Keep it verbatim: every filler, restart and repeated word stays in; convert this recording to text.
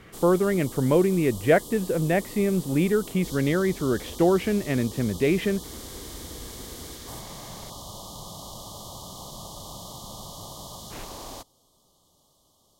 furthering and promoting the objectives of NXIVM's leader Keith Raniere through extortion and intimidation.